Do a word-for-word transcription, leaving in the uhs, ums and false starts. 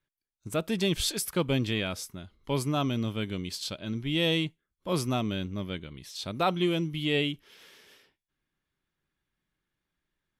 Za tydzień wszystko będzie jasne. Poznamy nowego mistrza N B A, poznamy nowego mistrza W N B A.